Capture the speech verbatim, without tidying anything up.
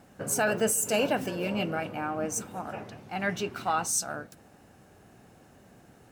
So the state of the union right now is hard. Energy costs are